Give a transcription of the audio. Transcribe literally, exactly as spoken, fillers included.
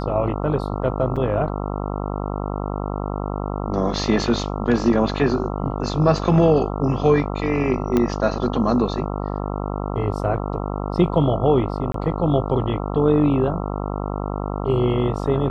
O sea, ahorita le estoy tratando de dar. No, sí, eso es, pues digamos que es, es más como un hobby que estás retomando, ¿sí? Exacto. Sí, como hobby, sino que como proyecto de vida es en el